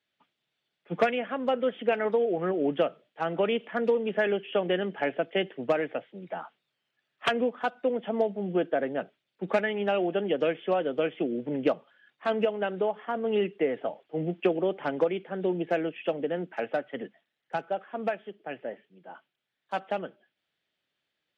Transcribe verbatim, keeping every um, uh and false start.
북한이 한반도 시간으로 오늘 오전 단거리 탄도미사일로 추정되는 발사체 두 발을 쐈습니다. 한국합동참모본부에 따르면 북한은 이날 오전 여덟 시와 여덟 시 오 분경 함경남도 함흥 일대에서 동북쪽으로 단거리 탄도미사일로 추정되는 발사체를 각각 한 발씩 발사했습니다. 합참은